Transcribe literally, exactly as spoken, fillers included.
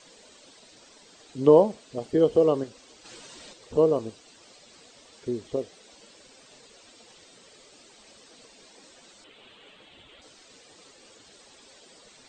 No, nació solo a mí, solo a mí, sí, solo.